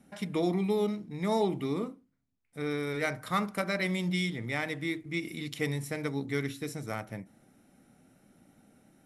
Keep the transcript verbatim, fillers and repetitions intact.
ki doğruluğun ne olduğu, e, yani Kant kadar emin değilim. Yani bir bir ilkenin, sen de bu görüştesin zaten.